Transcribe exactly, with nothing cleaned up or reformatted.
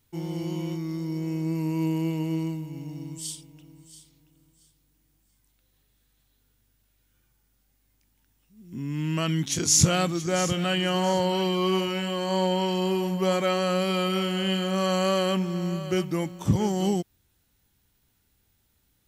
من که سر در نیاورم به دو کو